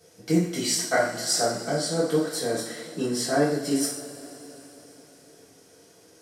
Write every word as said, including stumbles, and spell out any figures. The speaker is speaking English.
dentists and some other doctors inside this